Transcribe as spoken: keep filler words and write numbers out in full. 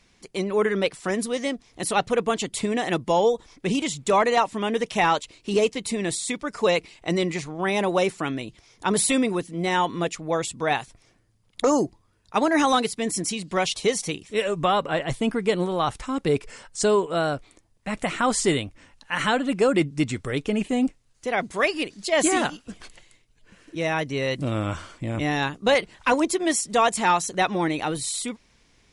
in order to make friends with him. And so I put a bunch of tuna in a bowl, but he just darted out from under the couch. He ate the tuna super quick and then just ran away from me. I'm assuming with now much worse breath. Ooh. I wonder how long it's been since he's brushed his teeth. Yeah, Bob, I, I think we're getting a little off topic. So uh, back to house sitting. How did it go? Did did you break anything? Did I break it? Jesse. Yeah, yeah I did. Uh, yeah. Yeah. But I went to Miss Dodd's house that morning. I was super